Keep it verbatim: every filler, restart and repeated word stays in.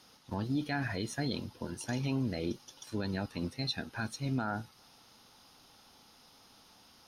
我依家喺西營盤西興里，附近有停車場泊車嗎